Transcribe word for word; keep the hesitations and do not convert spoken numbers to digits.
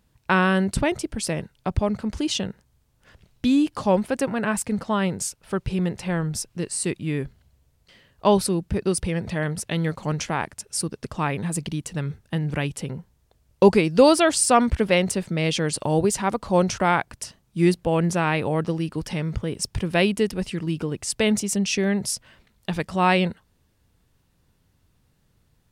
and twenty percent upon completion. Be confident when asking clients for payment terms that suit you. Also, put those payment terms in your contract so that the client has agreed to them in writing. Okay, those are some preventive measures. Always have a contract, use Bonsai or the legal templates provided with your legal expenses insurance. If a client